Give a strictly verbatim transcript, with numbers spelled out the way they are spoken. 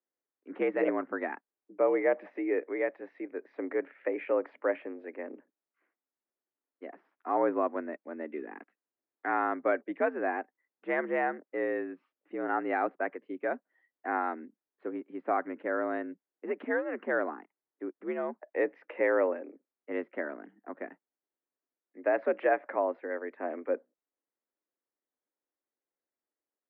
in case yeah. anyone forgot. But we got to see it. We got to see the, some good facial expressions again. Yes, always love when they when they do that. Um, but because of that, Jam Jam is feeling on the outs back at Tika. Um, so he he's talking to Carolyn. Is it Carolyn or Caroline? Do, do we know? It's Carolyn. It is Carolyn. Okay. That's what Jeff calls her every time, but